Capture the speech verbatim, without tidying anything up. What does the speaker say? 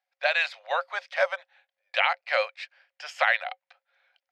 That is work with kevin dot coach to sign up.